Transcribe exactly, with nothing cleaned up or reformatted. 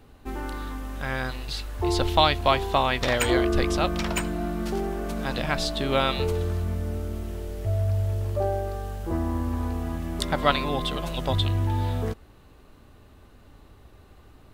and it's a five by five area it takes up, and it has to um, have running water along the bottom.